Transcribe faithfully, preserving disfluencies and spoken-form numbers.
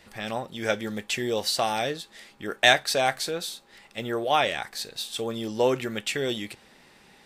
panel, you have your material size, your x-axis, and your y-axis. So when you load your material, you can